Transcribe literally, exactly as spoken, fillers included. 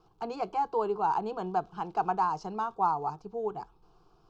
อันนี้อย่าแก้ตัวดีกว่าอันนี้เหมือนแบบหันกลับมาด่าฉันมากกว่าว่ะที่พูดอ่ะ